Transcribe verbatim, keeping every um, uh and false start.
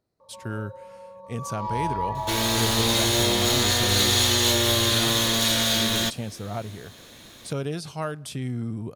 in San Pedro. There's a chance they're out of here. So it is hard to